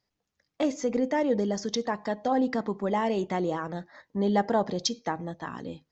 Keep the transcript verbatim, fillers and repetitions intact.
È segretario della Società Cattolica Popolare Italiana nella propria città natale.